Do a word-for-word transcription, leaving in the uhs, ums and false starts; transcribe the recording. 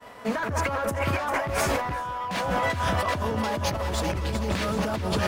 Nothing's gonna take your place now. Oh, my troubles, you keep me hung up away.